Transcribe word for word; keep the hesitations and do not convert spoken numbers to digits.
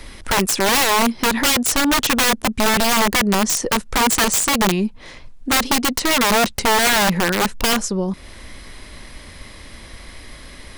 Prince Ray had heard so much about the beauty and goodness of Princess Signy that he determined to marry her if possible.